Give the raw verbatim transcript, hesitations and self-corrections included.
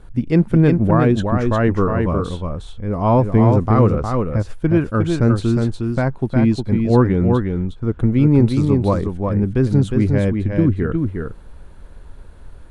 The infinite, the infinite wise, wise contriver, contriver of, us, of us, and all and things all about, us, about us, hath fitted, hath our, fitted senses, our senses, faculties, faculties and, organs and organs to the conveniences, the conveniences of, life, of life, and the business, and the business we had we to, had do, here. to do here.